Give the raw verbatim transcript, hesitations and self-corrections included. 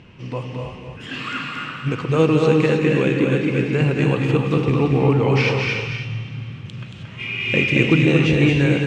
مقدار الزكاة الواجبة بالذهب والفضة ربع العشر، أي في كل عشرين